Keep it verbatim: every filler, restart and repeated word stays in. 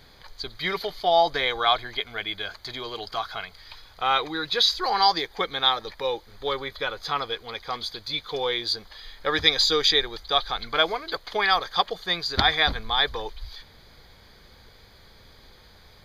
It's a beautiful fall day. We're out here getting ready to, to do a little duck hunting. Uh, we were just throwing all the equipment out of the boat, and boy, we've got a ton of it when it comes to decoys and everything associated with duck hunting. But I wanted to point out a couple things that I have in my boat